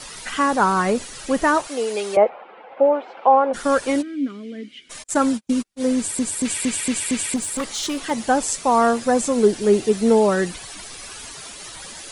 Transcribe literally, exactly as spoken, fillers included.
Had I, without meaning it, forced on her inner knowledge some deeply which she had thus far resolutely ignored.